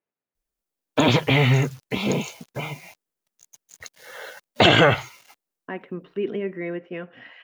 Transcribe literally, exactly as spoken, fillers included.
I completely agree with you.